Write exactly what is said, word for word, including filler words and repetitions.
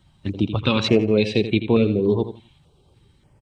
El tipo estaba haciendo ese tipo de modos